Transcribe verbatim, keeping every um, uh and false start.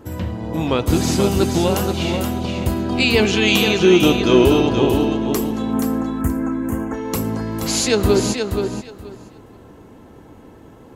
Матусю, не плач, я вже їду додому. Сьогодні